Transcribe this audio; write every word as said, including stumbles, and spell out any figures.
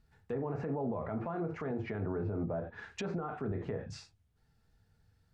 They want to say, well, look, I'm fine with transgenderism, but just not for the kids.